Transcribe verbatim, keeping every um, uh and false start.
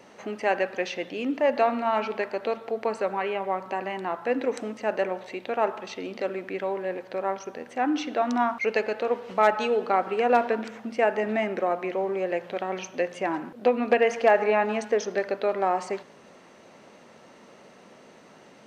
funcția de președinte, doamna judecător Pupăză Maria Magdalena pentru funcția de locuitor al președintelui Biroului Electoral Județean și doamna judecător Badiu Gabriela pentru funcția de membru a Biroului Electoral Județean. Domnul Bereschi Adrian este judecător la secția